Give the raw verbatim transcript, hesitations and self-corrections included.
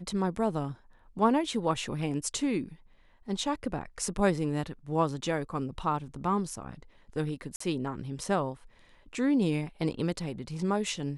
to my brother, "Why don't you wash your hands too?" And Schacabac, supposing that it was a joke on the part of the Barmecide, though he could see none himself, drew near and imitated his motion.